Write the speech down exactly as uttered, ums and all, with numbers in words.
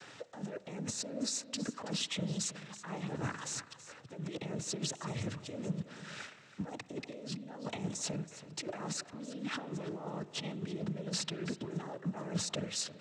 the answers to the questions I have asked than the answers I have given. But it is no answer to ask me how the law can be administered without barristers.